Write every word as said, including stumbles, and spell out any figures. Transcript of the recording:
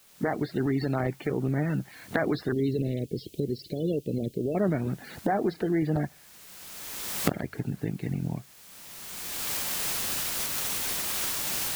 That was the reason I had killed the man. That was the reason I had to split his skull open like a watermelon. That was the reason I... But I couldn't think anymore.